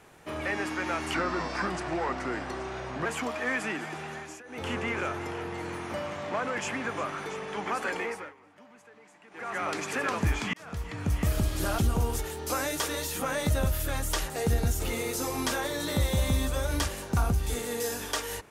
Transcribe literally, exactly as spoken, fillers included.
Enes Benacer, Kevin Prince Boateng, Mesut Özil, Sami Khedira, Manuel Schwiedebach, du bist der Nächste. Du bist der Nächste, gib Gas, Mann, ich zähl auf dich. Lad los, beiß dich weiter fest, ey, denn es geht um dein Leben ab hier.